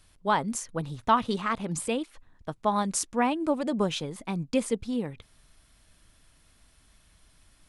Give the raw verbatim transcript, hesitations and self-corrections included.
Once, when he thought he had him safe, the fawn sprang over the bushes and disappeared.